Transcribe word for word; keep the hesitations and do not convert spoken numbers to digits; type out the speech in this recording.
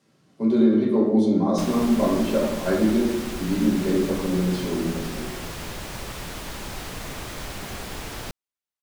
Unter den rigorosen Maßnahmen waren sicher auch einige, die gegen die Genfer Konvention